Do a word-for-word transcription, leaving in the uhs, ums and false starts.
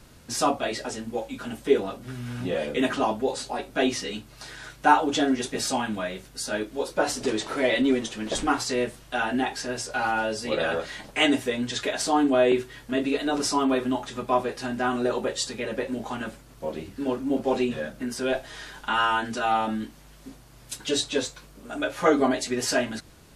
sub bass, as in what you kind of feel like yeah. in a club, what's like bassy, that will generally just be a sine wave. So what's best to do is create a new instrument, just massive, uh, Nexus, uh, Zeta, anything, just get a sine wave, maybe get another sine wave an octave above it, turn down a little bit just to get a bit more kind of body, more, more body yeah. into it, and um, just, just program it to be the same as